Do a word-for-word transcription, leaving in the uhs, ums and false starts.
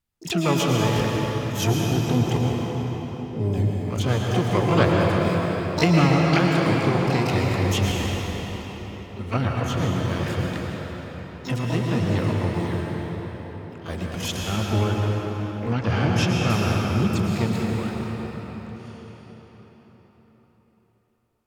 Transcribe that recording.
Ze dansen mee, zonder tomtom. Nu was hij toch wel blij. Eenmaal uit de auto keek hij om zich heen. Waar was hij nu eigenlijk? En wat deed hij hier ook alweer? Hij liep de straat door, maar de huizen kwamen niet bekend voor.